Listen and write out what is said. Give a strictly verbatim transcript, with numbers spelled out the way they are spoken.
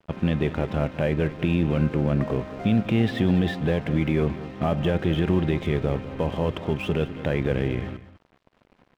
आपने देखा था tiger T one two one को। In case you miss that video, आप जाके ज़रूर देखिएगा, बहुत खूबसूरत टाइगर है ये।